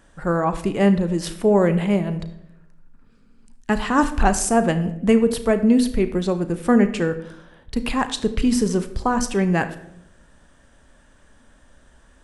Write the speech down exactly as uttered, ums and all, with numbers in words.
her off the end of his four-in hand. At half past seven, they would spread newspapers over the furniture to catch the pieces of plastering that